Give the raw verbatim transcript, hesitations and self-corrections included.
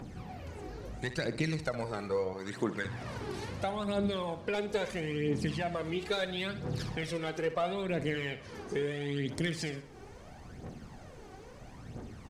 ¿Qué le estamos dando? Disculpen. Estamos dando plantas que se llama micaña. Es una trepadora que eh, crece